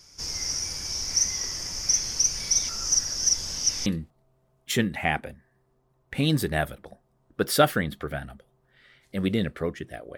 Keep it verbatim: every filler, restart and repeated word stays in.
Pain shouldn't happen. Pain's inevitable, but suffering's preventable. And we didn't approach it that way.